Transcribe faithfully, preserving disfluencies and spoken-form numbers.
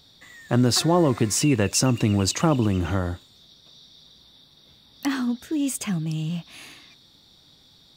and the swallow could see that something was troubling her. Oh, please tell me.